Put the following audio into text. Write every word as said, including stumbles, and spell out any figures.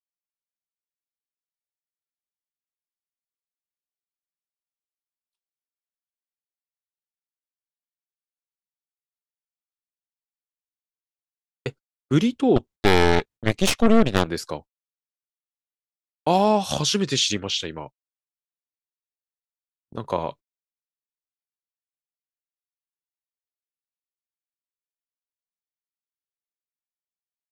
ブリトーってメキシコ料理なんですか？ああー、初めて知りました、今。なんか、